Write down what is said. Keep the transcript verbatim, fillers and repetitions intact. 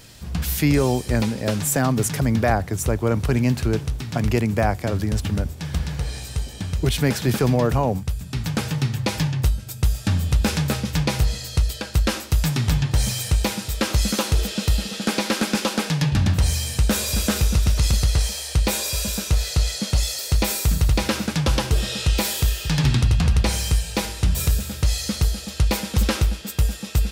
feel and, and sound that's coming back. It's like what I'm putting into it, I'm getting back out of the instrument, which makes me feel more at home.